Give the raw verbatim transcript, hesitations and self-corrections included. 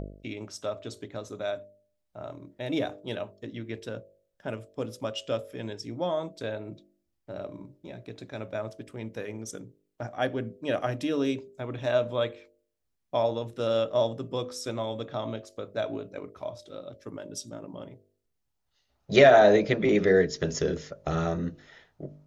seeing stuff just because of that. Um, and yeah, you know, you get to kind of put as much stuff in as you want, and um, yeah, get to kind of bounce between things. And I, I would, you know, ideally I would have like all of the all of the books and all of the comics, but that would that would cost a, a tremendous amount of money. Yeah, they can be very expensive. Um,